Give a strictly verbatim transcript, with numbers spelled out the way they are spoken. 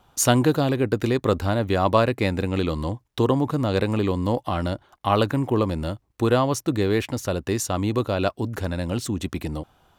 സംഘകാലഘട്ടത്തിലെ പ്രധാന വ്യാപാര കേന്ദ്രങ്ങളിലൊന്നോ തുറമുഖ നഗരങ്ങളിലൊന്നോ ആണ് അളഗൻകുളമെന്ന് പുരാവസ്തുഗവേഷണ സ്ഥലത്തെ സമീപകാല ഉദ്ഖനനങ്ങൾ സൂചിപ്പിക്കുന്നു.